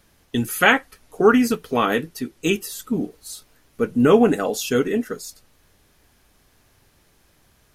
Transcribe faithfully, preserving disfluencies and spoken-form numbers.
In fact, Cordes applied to eight schools, but no one else showed interest.